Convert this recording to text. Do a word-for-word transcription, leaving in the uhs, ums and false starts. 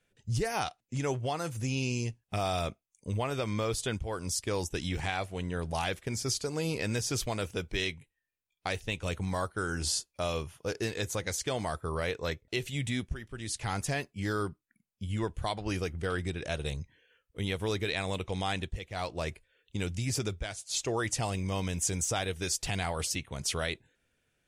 Yeah. You know, one of the uh, one of the most important skills that you have when you're live consistently, and this is one of the big, I think, like markers of, it's like a skill marker, right? Like if you do pre-produce content, you're you are probably like very good at editing. When you have really good analytical mind to pick out like, you know, these are the best storytelling moments inside of this ten hour sequence, right?